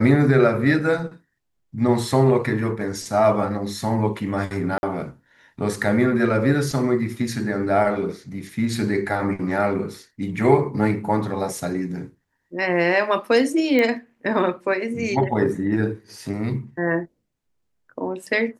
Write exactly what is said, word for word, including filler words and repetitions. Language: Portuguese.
Caminhos de la vida não são o que eu pensava, não são o que imaginava. Os caminhos de la vida são muito difíceis de andá-los, difíceis de caminhá-los, e eu não encontro a saída. É uma poesia, é uma poesia, Uma poesia, sim. é, com certeza.